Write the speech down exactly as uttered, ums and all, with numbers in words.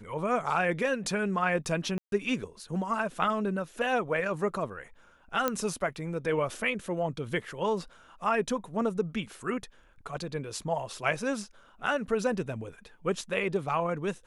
Over, I again turned my attention to the eagles, whom I found in a fair way of recovery, and suspecting that they were faint for want of victuals, I took one of the beef fruit, cut it into small slices, and presented them with it, which they devoured with